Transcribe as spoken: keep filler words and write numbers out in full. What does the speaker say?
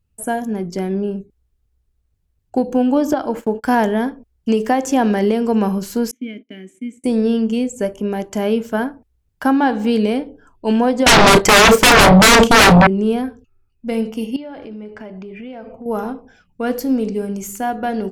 na jamii. Kupunguza ufukara ni kati ya malengo mahususi ya taasisi nyingi za kimataifa kama vile Umoja wa Mataifa na Benki ya Dunia. Benki hiyo imekadiria kuwa watu milioni saba